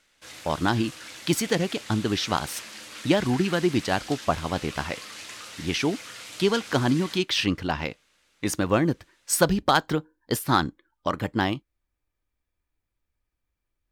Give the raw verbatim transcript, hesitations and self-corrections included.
और ना ही किसी तरह के अंधविश्वास या रूढ़िवादी विचार को बढ़ावा देता है। ये शो केवल कहानियों की एक श्रृंखला है। इसमें वर्णित सभी पात्र, स्थान और घटनाएं